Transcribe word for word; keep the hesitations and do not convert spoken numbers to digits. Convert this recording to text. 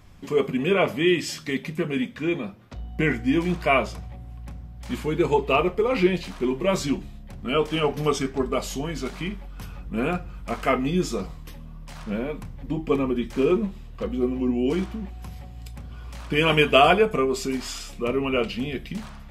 Foi a primeira vez que a equipe americana perdeu em casa e foi derrotada pela gente, pelo Brasil, né? Eu tenho algumas recordações aqui, né? A camisa, né, do Pan-Americano, camisa número oito. Tem a medalha para vocês darem uma olhadinha aqui,